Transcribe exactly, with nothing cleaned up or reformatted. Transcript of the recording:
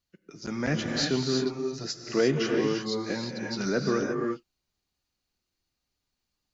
The magic symbol, the strange words, and the labyrinth